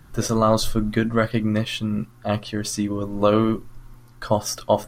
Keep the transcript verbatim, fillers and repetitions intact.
This allows for good recognition accuracy with low cost of